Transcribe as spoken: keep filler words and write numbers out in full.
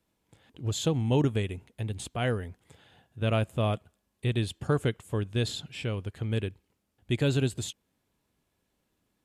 was so motivating and inspiring that I thought it is perfect for this show, The Committed, because it is the